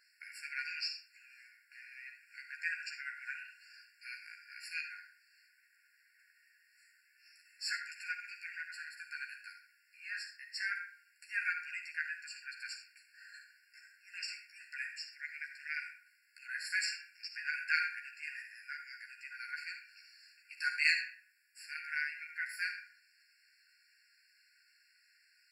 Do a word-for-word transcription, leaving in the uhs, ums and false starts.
También Fabra y Valcárcel